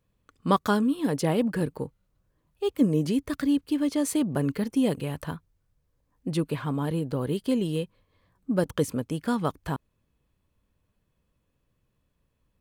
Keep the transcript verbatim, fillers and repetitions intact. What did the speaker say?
مقامی عجائب گھر کو ایک نجی تقریب کی وجہ سے بند کر دیا گیا تھا، جو کہ ہمارے دورے کے لیے بدقسمتی کا وقت تھا۔